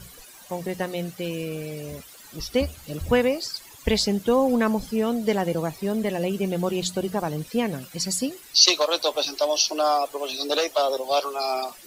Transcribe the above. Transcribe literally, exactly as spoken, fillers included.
Concretamente, usted, el jueves, presentó una moción de la derogación de la Ley de Memoria Histórica Valenciana, ¿es así? Sí, correcto. Presentamos una proposición de ley para derogar una